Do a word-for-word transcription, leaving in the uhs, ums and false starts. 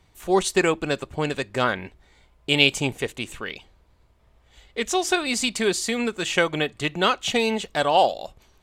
forced it open at the point of the gun in eighteen fifty-three. It's also easy to assume that the shogunate did not change at all